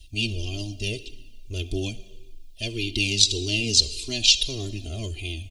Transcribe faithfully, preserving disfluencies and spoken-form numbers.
Meanwhile, Dick, my boy, every day's delay is a fresh card in our hand.